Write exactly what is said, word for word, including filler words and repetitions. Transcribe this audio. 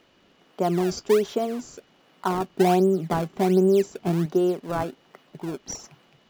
Demonstrations are planned by feminist and gay rights groups.